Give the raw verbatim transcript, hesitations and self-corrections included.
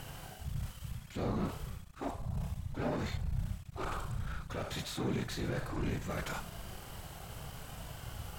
Sage, ja, glaube ich. Klapp sie zu, leg sie weg und leg weiter.